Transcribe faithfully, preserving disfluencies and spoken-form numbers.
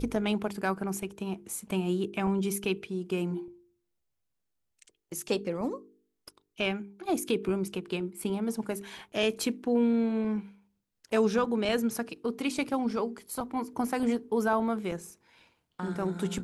Que também em Portugal, que eu não sei que tem, se tem aí, é um de escape game. Escape room? É, é escape room, escape game. Sim, é a mesma coisa. É tipo um... É o jogo mesmo, só que o triste é que é um jogo que tu só cons- consegue usar uma vez. Então, tu, tipo,